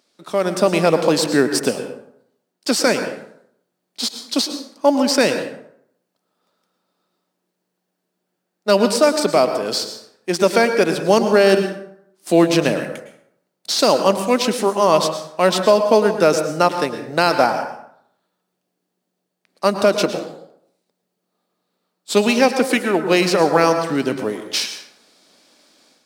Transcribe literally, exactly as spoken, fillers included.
a card and tell me how to play Spirit still. Just saying. Just, just humbly saying. Now, what sucks about this is the fact that it's one red, four generic. So, unfortunately for us, our spell queller does nothing. Nada. Untouchable. So we have to figure ways around through the breach.